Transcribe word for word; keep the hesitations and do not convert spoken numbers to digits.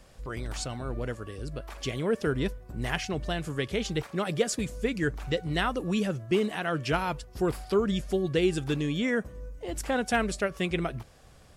spring or summer or whatever it is, but January thirtieth, National Plan for Vacation Day. You know, I guess we figure that now that we have been at our jobs for thirty full days of the new year, it's kind of time to start thinking about